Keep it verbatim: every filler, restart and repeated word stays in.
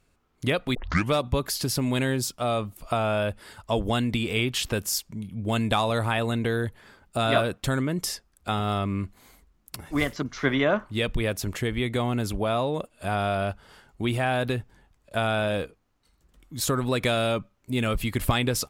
Yep, we give out books to some winners of uh, a one D H, that's one dollar Highlander uh, yep. tournament. Um, we had some trivia. Yep, we had some trivia going as well. Uh, we had uh, sort of like a, you know, if you could find us